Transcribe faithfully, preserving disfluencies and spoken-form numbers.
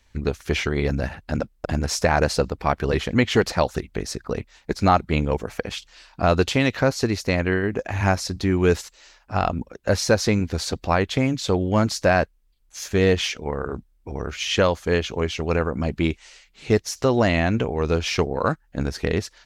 the fishery and the and the and the status of the population. Make sure it's healthy. Basically, it's not being overfished. Uh, the chain of custody standard has to do with um, assessing the supply chain. So once that fish or or shellfish, oyster, whatever it might be, hits the land or the shore, in this case,